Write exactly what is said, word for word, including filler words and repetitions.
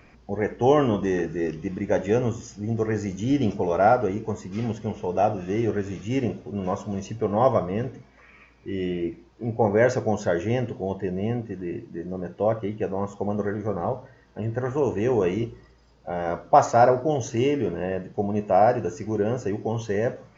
o retorno de, de, de brigadianos vindo residir em Colorado. Aí conseguimos que um soldado veio residir em, no nosso município novamente. E em conversa com o sargento, com o tenente de, de Nometoc, aí, que é do nosso comando regional, a gente resolveu aí, uh, passar ao conselho, né, comunitário da segurança, e o CONCEP,